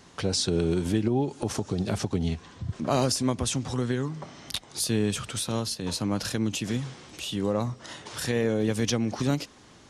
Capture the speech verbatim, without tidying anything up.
Classe euh, vélo au Fauconnier, à Fauconnier. Bah, c'est ma passion pour le vélo. C'est surtout ça, c'est, ça m'a très motivé. Puis voilà. Après, il euh, y avait déjà mon cousin